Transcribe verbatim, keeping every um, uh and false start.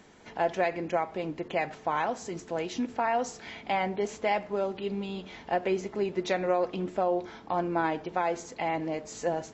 Uh, drag and dropping the C A B files, installation files, and this tab will give me uh, basically the general info on my device and its uh,